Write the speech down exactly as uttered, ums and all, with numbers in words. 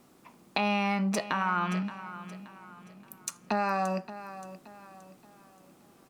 and um, uh,